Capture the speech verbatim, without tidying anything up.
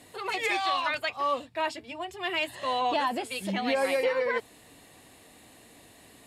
my teachers. Yeah. I was like, oh gosh, if you went to my high school, yeah, this, this would be killing yeah, right yeah, yeah, now. Yeah, yeah.